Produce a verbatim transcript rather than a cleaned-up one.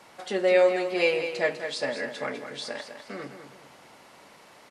after they only gave ten percent or twenty percent. Hmm.